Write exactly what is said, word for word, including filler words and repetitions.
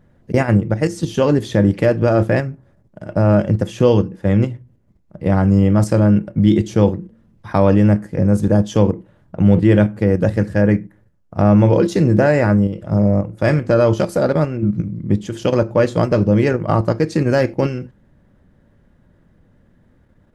يعني بحس الشغل في شركات بقى، فاهم؟ آه انت في شغل، فاهمني؟ يعني مثلا بيئة شغل، حوالينك ناس بتاعت شغل، مديرك داخل خارج. آه ما بقولش ان ده يعني آه فاهم، انت لو شخص غالبا بتشوف شغلك كويس وعندك ضمير، ما اعتقدش ان ده هيكون